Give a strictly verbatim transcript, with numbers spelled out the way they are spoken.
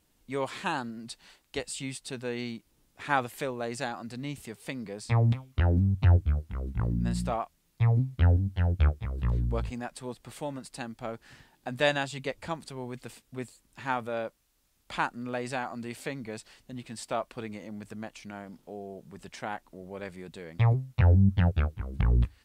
your hand gets used to the how the fill lays out underneath your fingers, and then start working that towards performance tempo. And then as you get comfortable with the f with how the pattern lays out under your fingers, then you can start putting it in with the metronome or with the track or whatever you're doing.